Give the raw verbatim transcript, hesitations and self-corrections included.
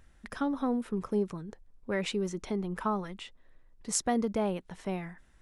had come home from Cleveland, where she was attending college, to spend a day at the fair.